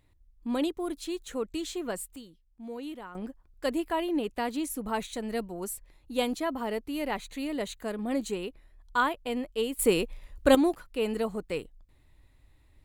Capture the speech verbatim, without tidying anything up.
मणिपूरची छोटीशी वस्ती मोईरांग कधीकाळी नेताजी सुभाषचंद्र बोस यांच्या भारतीय राष्ट्रीय लष्कर म्हणजे आयएनएचे प्रमुख केंद्र होते.